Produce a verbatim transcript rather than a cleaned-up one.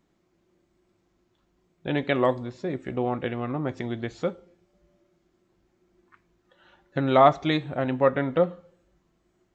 Then you can lock this if you don't want anyone messing with this. Then lastly, an important